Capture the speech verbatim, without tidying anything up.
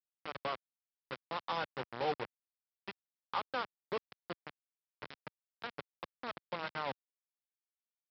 my eyes are lower. I'm not looking for